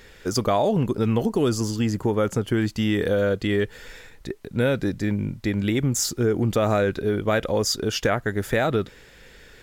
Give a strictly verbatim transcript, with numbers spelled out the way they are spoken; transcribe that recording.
sogar auch ein, ein noch größeres Risiko, weil es natürlich die, äh, die, die ne, den, den Lebensunterhalt äh, weitaus äh, stärker gefährdet.